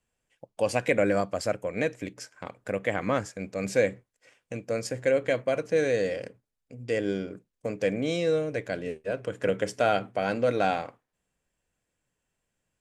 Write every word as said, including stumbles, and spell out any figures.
Cosa que no le va a pasar con Netflix, ja- creo que jamás. Entonces, entonces creo que aparte de, del contenido de calidad, pues creo que está pagando la,